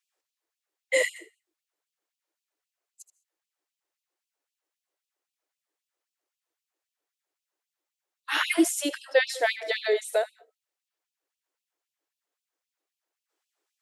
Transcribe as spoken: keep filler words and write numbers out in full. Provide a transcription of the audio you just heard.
Ay, sí, Counter Strike, yo lo he visto.